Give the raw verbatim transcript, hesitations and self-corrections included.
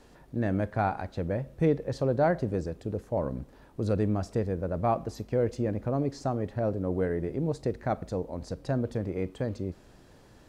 Nemeka Achebe paid a solidarity visit to the forum. Uzodimma stated that about the Security and Economic Summit held in Owerri, the Imo State capital, on September twenty-eighth, twenty